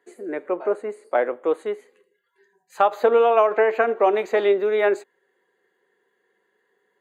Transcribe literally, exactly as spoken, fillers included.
necroptosis, pyroptosis, subcellular alteration, chronic cell injury and